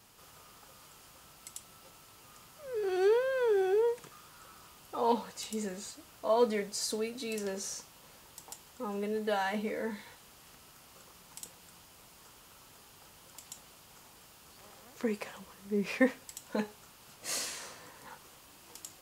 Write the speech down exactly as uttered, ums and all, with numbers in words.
Oh, Jesus. Oh, dear sweet Jesus. I'm gonna die here. Freak, I don't want to be here.